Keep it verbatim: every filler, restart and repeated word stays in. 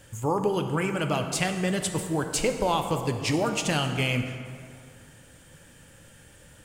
Verbal agreement about ten minutes before tip-off of the Georgetown game.